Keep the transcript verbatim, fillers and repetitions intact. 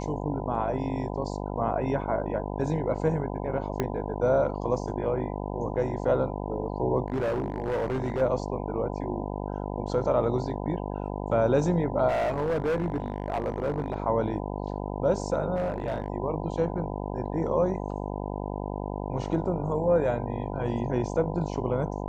شغل مع اي تاسك مع اي حاجه، يعني لازم يبقى فاهم الدنيا رايحه فين، لان ده خلاص الاي اي هو جاي فعلا بقوه كبيره قوي، وهو اوريدي جاي اصلا دلوقتي و- ومسيطر على جزء كبير. فلازم يبقى هو داري بال... على درايف اللي حواليه. بس انا يعني برضو شايف ان الاي اي مشكلته ان هو يعني هي... هيستبدل شغلانات